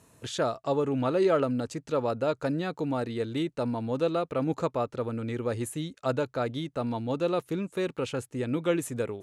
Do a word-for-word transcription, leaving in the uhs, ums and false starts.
ವರ್ಷ ಅವರು ಮಲಯಾಳಂನ ಚಿತ್ರವಾದ ಕನ್ಯಾಕುಮಾರಿಯಲ್ಲಿ ತಮ್ಮ ಮೊದಲ ಪ್ರಮುಖ ಪಾತ್ರವನ್ನು ನಿರ್ವಹಿಸಿ, ಅದಕ್ಕಾಗಿ ತಮ್ಮ ಮೊದಲ ಫಿಲ್ಮ್ಫೇರ್ ಪ್ರಶಸ್ತಿಯನ್ನು ಗಳಿಸಿದರು.